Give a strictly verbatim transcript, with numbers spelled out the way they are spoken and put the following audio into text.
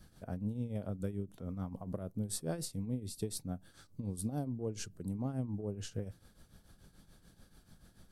Они отдают нам обратную связь, и мы, естественно, ну, знаем больше, понимаем больше.